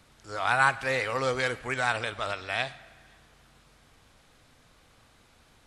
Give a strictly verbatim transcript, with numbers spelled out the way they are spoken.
வரலாற்றிலே எவ்வளவு பேர் கூடினார்கள் என்பதல்ல,